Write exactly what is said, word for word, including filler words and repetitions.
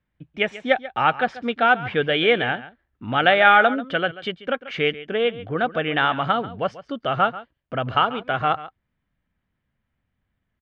इत्यस्य आकस्मिकाभ्युदयेन मलयाळम् चलच्चित्रक्षेत्रे गुणपरिणामः वस्तुतः प्रभावितः।